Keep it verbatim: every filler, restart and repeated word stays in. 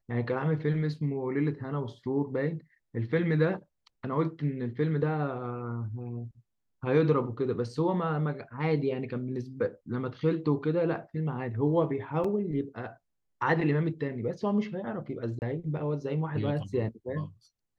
يعني كان عامل فيلم اسمه ليلة هنا والسرور باين. الفيلم ده انا قلت ان الفيلم ده ه- هيضرب وكده، بس هو ما ما- عادي يعني. كان بالنسبة لما دخلت وكده، لا فيلم عادي. هو بيحاول يبقى عادل امام التاني، بس هو مش هيعرف يبقى الزعيم بقى. هو الزعيم واحد ايوه بس طبعا. يعني، فاهم؟ آه.